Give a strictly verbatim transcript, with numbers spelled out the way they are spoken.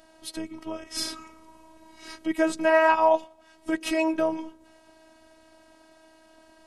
was taking place. Because now the kingdom